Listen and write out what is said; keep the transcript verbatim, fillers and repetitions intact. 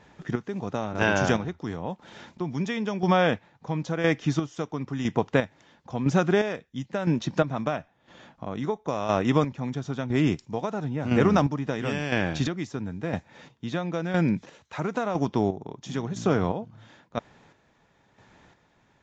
비롯된 거다라고 네. 주장을 했고요. 또 문재인 정부 말 검찰의 기소수사권 분리 입법 때 검사들의 이단 집단 반발, 어, 이것과 이번 경찰서장 회의 뭐가 다르냐, 음. 내로남불이다 이런 예. 지적이 있었는데 이 장관은 다르다라고 또 지적을 했어요.